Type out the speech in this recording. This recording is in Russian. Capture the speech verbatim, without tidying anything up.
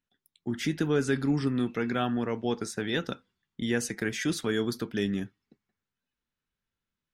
Учитывая загруженную программу работы Совета, я сокращу свое выступление.